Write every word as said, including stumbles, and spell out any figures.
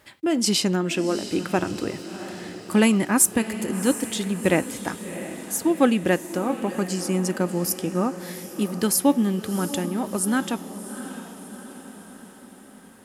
Będzie się nam żyło lepiej, gwarantuję. Kolejny aspekt dotyczy libretta. Słowo libretto pochodzi z języka włoskiego i w dosłownym tłumaczeniu oznacza